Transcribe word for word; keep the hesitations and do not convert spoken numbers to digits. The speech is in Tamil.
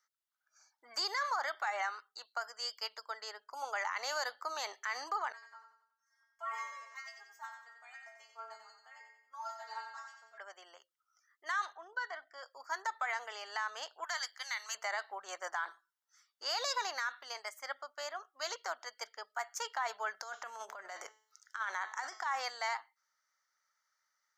தினம் ஒரு பழம். இப்பகுதியை கேட்டுக்கொண்டிருக்கும் உங்கள் அனைவருக்கும் என் அன்பு வணக்கம். பழங்கள் அதிகம் சாப்பிடும் பழக்கத்தை கொண்ட மக்கள் நோய்களால் பாதிக்கப்படுவதில்லை. நாம் உண்பதற்கு உகந்த பழங்கள் எல்லாமே உடலுக்கு நன்மை தரக்கூடியதுதான். ஏழைகளின் ஆப்பிள் என்ற சிறப்பு பேரும் வெளித்தோற்றத்திற்கு பச்சை காய் போல் தோற்றமும் கொண்டது. ஆனால் அது காயல்ல.